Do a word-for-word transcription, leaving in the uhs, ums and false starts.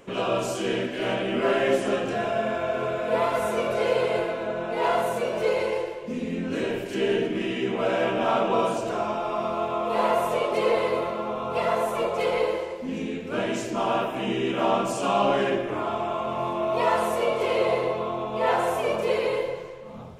The sick and he raised the dead. Yes, he did. Yes, he did. He lifted me when I was down. Yes, he did. Yes, he did. He placed my feet on solid ground. Yes, he did. Yes, he did.